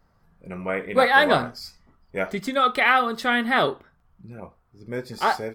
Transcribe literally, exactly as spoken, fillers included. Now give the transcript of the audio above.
And I'm waiting. Wait, hang on. Yeah. Did you not get out and try and help? No. The emergency I, service